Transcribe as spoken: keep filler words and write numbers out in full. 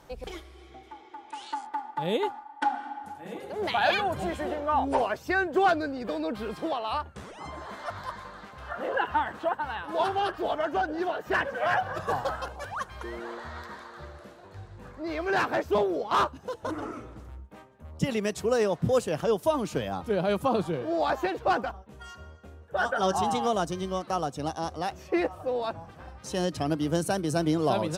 哎，白鹿继续警告，我先转的你都能指错了啊！你哪儿转了呀？我往左边转，你往下指。你们俩还说我？这里面除了有泼水，还有放水啊！对，还有放水。我先转的。好，老秦进攻，老秦进攻，到老秦了啊！来，气死我了！现在场的比分三比三平，老秦